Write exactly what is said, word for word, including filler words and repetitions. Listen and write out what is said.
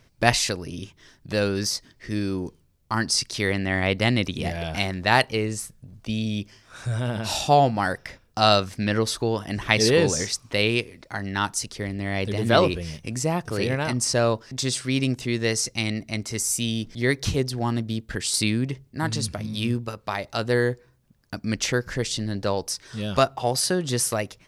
especially those who aren't secure in their identity yet. Yeah. And that is the hallmark of middle school and high it schoolers. Is. They are not secure in their identity. They're developing it. Exactly. And so just reading through this and, and to see your kids want to be pursued, not mm-hmm. just by you, but by other mature Christian adults, yeah. but also just like